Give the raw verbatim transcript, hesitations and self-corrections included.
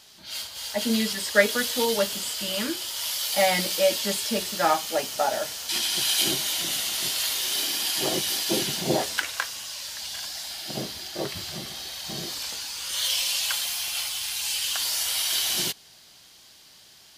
I can use the scraper tool with the steam, and it just takes it off like butter.